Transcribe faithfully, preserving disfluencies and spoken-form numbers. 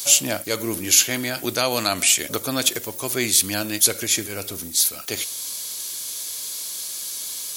jak również chemia, udało nam się dokonać epokowej zmiany w zakresie ratownictwa.